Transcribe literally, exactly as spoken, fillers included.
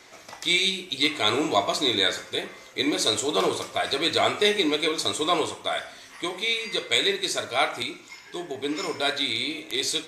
कि ये कानून वापस नहीं ले आ सकते, इनमें संशोधन हो सकता है। जब ये जानते हैं कि इनमें केवल संशोधन हो सकता है, क्योंकि जब पहले इनकी सरकार थी तो भूपेंद्र हुड्डा जी इस